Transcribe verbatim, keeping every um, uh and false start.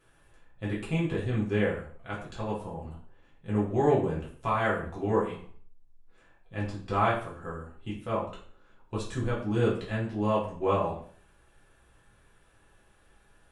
And it came to him there, at the telephone, in a whirlwind of fire and glory. And to die for her, he felt, was to have lived and loved well.